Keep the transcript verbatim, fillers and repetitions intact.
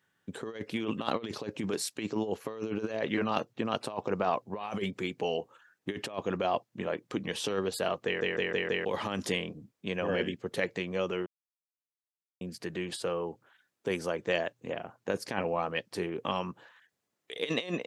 correct you, not really correct you, but speak a little further to that. You're not you're not talking about robbing people. You're talking about, you know, like putting your service out there, there, there, there, or hunting. You know, right. maybe protecting other means to do so, things like that. Yeah, that's kind of where I'm at too. Um, and and